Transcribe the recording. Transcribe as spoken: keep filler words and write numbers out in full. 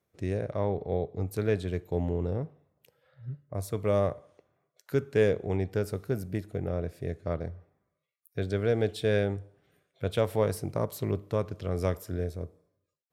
au o înțelegere comună asupra câte unități sau câți bitcoin are fiecare. Deci de vreme ce pe acea foaie sunt absolut toate tranzacțiile sau